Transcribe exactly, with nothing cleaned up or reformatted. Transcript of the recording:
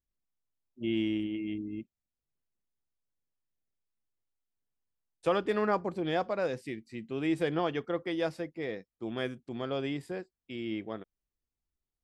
Y solo tiene una oportunidad para decir, si tú dices, no, yo creo que ya sé qué, tú me, tú me lo dices y bueno,